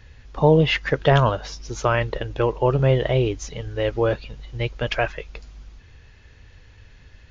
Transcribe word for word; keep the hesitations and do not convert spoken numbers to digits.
Polish cryptanalysts designed and built automated aids in their work in Enigma traffic.